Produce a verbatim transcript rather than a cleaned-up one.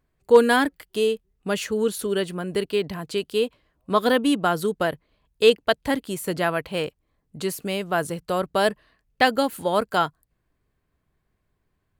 کونارک کے مشہور سورج مندر کے ڈھانچے کے مغربی بازو پر ایک پتھر کی سجاوٹ ہے جس میں واضح طور پر ٹگ آف وار کا